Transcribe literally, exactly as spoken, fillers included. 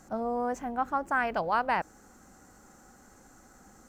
เออฉันก็เข้าใจแต่ว่าแบบ